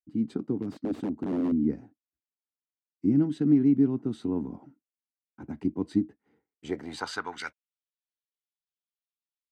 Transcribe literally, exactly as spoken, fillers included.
tí, co to vlastně soukromí je. Jenom se mi líbilo to slovo. A taky pocit, že když za sebou za